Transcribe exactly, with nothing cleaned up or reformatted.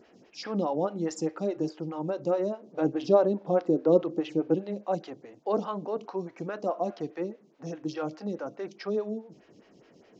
Şûna wan Y S K'yê destûrname daye berbijarên Partiya Dad û Pêşvebirinê A K P. Orhan got ku hikûmeta A K P di hilbijartinê de têk çoyê û